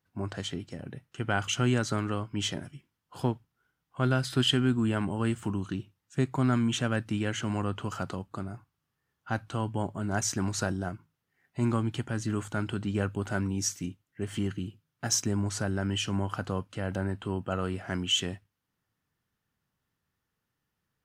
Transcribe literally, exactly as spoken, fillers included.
منتشر کرده که بخش‌هایی از آن را میشنویم. خب حالا از تو چه بگویم آقای فروغی؟ فکر کنم میشود دیگر شما را تو خطاب کنم، حتی با آن اصل مسلم. هنگامی که پذیرفتم تو دیگر بتم نیستی رفیقی، اصل مسلم شما خطاب کردن تو برای همیشه.